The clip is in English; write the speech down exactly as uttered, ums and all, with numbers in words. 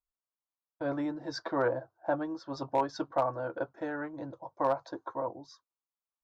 Early in his career, Hemmings was a boy soprano appearing in operatic roles.